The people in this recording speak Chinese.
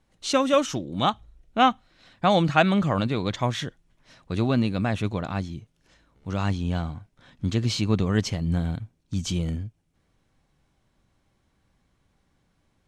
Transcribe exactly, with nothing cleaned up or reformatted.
消消暑嘛，啊。然后我们台门口呢就有个超市，我就问那个卖水果的阿姨，我说阿姨呀、啊，你这个西瓜多少钱呢？一斤？